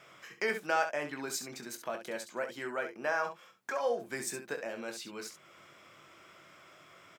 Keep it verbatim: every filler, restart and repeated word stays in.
If not, and you're listening to this podcast right here, right now, go visit the M S U S